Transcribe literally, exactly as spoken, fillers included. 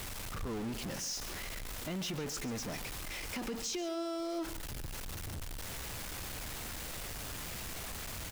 her weakness. And she bites Skimmy's neck. Capucho!